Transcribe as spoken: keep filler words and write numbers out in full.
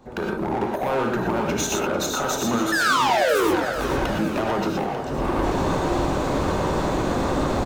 But we're required to register as customers and be eligible.